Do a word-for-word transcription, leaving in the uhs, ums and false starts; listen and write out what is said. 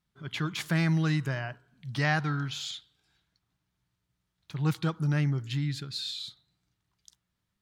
a church family that gathers to lift up the name of Jesus.